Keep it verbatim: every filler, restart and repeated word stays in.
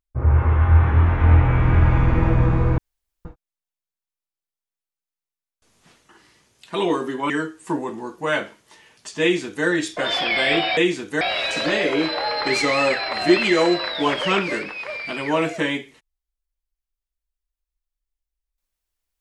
Hello everyone, here for Woodwork Web. Today is a very special day. Today's a very, today is our video one hundred, and I want to thank